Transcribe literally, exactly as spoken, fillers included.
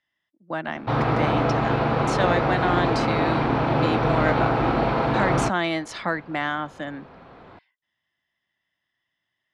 what I'm conveying to them. So I went on to be more of a hard science, hard math, and